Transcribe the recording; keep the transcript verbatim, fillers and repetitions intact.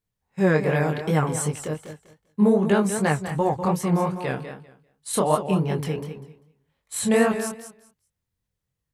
Högröd i ansiktet, modern snett bakom sin make, sa ingenting. Snöt